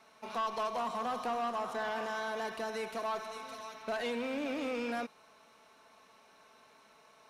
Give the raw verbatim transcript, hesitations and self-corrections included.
قض ظهرك ورفعنا لك ذكرك فإن